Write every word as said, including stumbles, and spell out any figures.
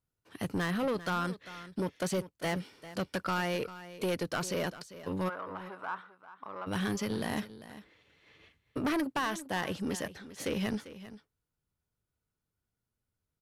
että näin halutaan, näin halutaan mutta sitten mutta totta kai tietyt asiat, asiat voi olla hyvä olla vähän silleen, silleen vähän niin kuin päästää ihmiset siihen. siihen.